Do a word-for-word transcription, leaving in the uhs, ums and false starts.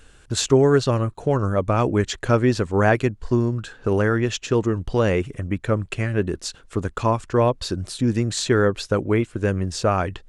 The store is on a corner about which coveys of ragged-plumed, hilarious children play and become candidates for the cough drops and soothing syrups that wait for them inside.